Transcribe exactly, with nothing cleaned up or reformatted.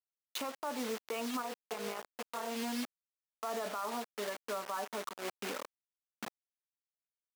Schöpfer dieses Denkmals der Märzgefallenen war der Bauhausdirektor Walter Gropius.